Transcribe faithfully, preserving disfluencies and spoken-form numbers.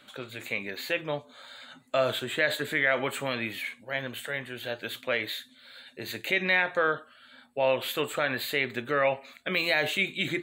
because they can't get a signal. Uh, so she has to figure out which one of these random strangers at this place is a kidnapper while still trying to save the girl. I mean, yeah, she you could